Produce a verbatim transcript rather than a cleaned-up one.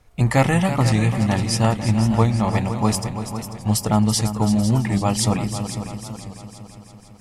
En carrera consigue finalizar en un buen noveno puesto, mostrándose como un rival sólido.